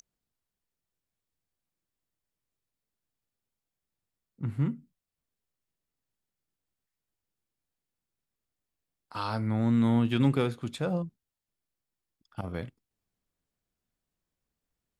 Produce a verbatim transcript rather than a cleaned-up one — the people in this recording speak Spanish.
Ujú. Ah, no, no, yo nunca había escuchado. A ver.